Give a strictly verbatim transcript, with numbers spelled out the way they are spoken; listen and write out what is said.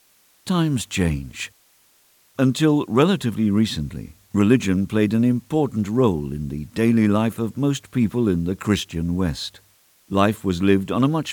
Times change. Until relatively recently, religion played an important role in the daily life of most people in the Christian West. Life was lived on a much